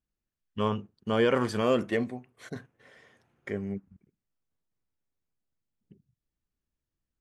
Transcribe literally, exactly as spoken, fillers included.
No, no había reflexionado el tiempo. Que